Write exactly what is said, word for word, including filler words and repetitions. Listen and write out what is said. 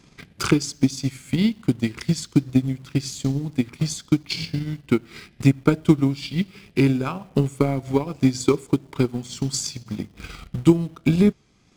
très spécifiques, des risques de dénutrition, des risques de chute, des pathologies. Et là, on va avoir des offres de prévention ciblées. Donc, les